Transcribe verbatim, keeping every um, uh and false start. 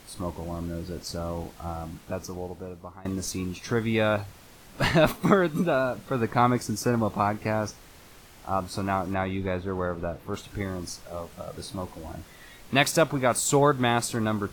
Smoke Alarm knows it. So um, that's a little bit of behind the scenes trivia for the for the Comics and Cinema podcast. Um, so now now you guys are aware of that first appearance of uh, the Smoke Alarm. Next up, we got Swordmaster number